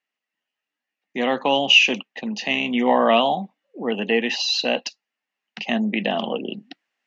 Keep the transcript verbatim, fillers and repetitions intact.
The article should contain U R L where the dataset can be downloaded.